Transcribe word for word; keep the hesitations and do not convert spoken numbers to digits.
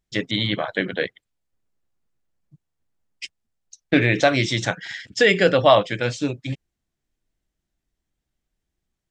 界第一吧，对不对？对对，樟宜机场这个的话，我觉得是应